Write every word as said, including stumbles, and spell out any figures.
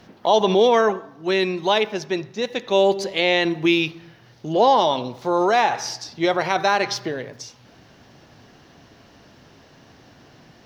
All the more when life has been difficult and we long for rest. You ever have that experience?